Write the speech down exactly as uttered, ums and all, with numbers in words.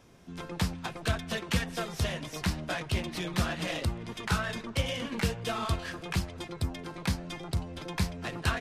I've got to get some sense back into my head. I'm in the dark.